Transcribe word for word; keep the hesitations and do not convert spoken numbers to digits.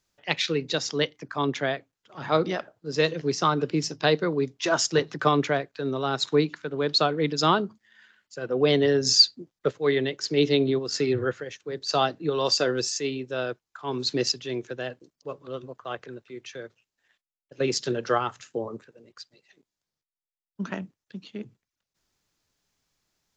actually just let the contract, I hope. Yep. Was that if we signed the piece of paper, we've just let the contract in the last week for the website redesign. So the when is before your next meeting, you will see a refreshed website. You'll also receive the comms messaging for that. What will it look like in the future, at least in a draft form for the next meeting. Okay, thank you.